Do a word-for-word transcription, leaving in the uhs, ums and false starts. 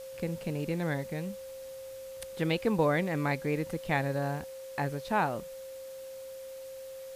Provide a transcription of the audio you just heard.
Canadian American, Jamaican born, and migrated to Canada as a child.